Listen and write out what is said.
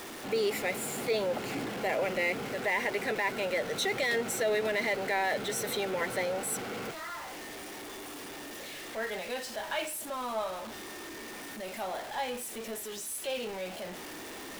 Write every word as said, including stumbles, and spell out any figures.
beef, I think, that one day. That I had to come back and get the chicken, so we went ahead and got just a few more things. We're gonna go to the ice mall. They call it ice because there's a skating rink and